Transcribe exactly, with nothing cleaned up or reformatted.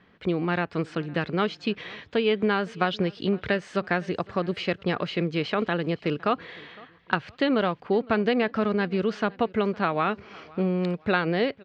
Maraton Solidarności. To jedna z ważnych imprez z okazji obchodów sierpnia osiemdziesiąt, ale nie tylko. A w tym roku pandemia koronawirusa poplątała plany.